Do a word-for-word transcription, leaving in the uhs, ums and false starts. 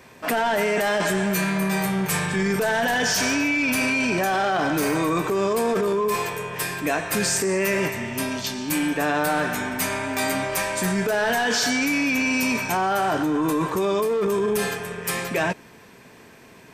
帰らず素晴らしいあの頃学生時代素晴らしいあの頃